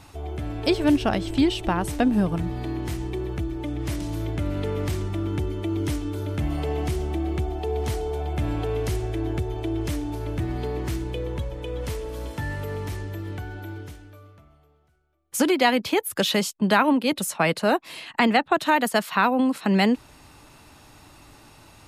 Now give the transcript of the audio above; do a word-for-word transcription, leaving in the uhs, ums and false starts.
Ich wünsche euch viel Spaß beim Hören. Solidaritätsgeschichten, darum geht es heute. Ein Webportal, das Erfahrungen von Menschen